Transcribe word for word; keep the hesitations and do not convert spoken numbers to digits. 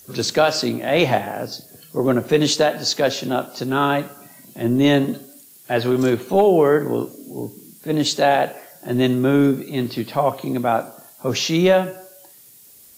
discussing Ahaz. We're going to finish that discussion up tonight, and then as we move forward, we'll, we'll finish that and then move into talking about Hoshea